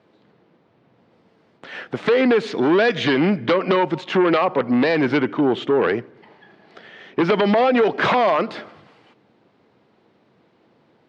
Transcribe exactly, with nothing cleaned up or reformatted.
The famous legend, don't know if it's true or not, but man, is it a cool story, is of Immanuel Kant,